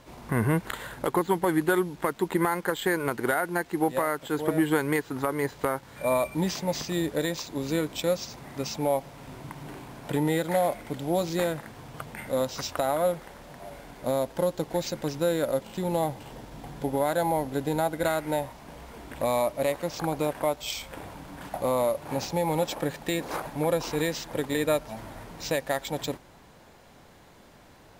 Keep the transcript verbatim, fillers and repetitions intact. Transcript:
Mhm. Kot smo pa videli, pa tukaj manjka še nadgradnja, ki bo ja, pa čez približno en mesec, dva meseca. Uh, mi smo si res vzeli čas, da smo primerno podvozje uh, sestavili. Uh, prav tako se pa zdaj aktivno pogovarjamo glede nadgradnje. Uh, rekli smo, da pač uh, ne smemo nič prehteti, mora se res pregledati vse, kakšna črpa.